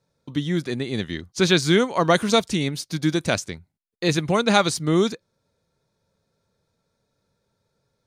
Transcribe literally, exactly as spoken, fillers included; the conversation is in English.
will be used in the interview, such as Zoom or Microsoft Teams to do the testing. It's important to have a smooth